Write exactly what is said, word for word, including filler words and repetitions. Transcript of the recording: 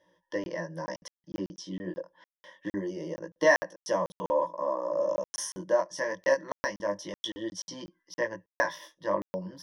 day and night 夜以继日的，日日夜夜的。dead 叫做呃死的，下一个 deadline 叫截止日期，下一个 deaf 叫聋子。